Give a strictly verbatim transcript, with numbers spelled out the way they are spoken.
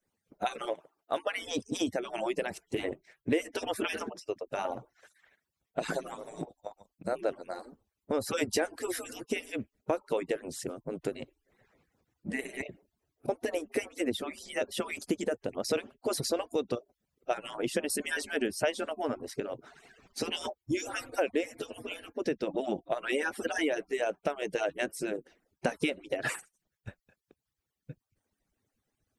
あの、あんまりいい食べ物置いてなくて、冷凍のフライドポテトとか、あの、なんだろうな。もうそういうジャンクフード系ばっか置いてあるんですよ、本当に。で、本当に一回見てて衝撃だ、衝撃的だったのは、それこそその子と、あの、一緒に住み始める最初の方なんですけど、その夕飯が冷凍のフライドポテトを、あの、エアフライヤーで温めたやつだけみたいな。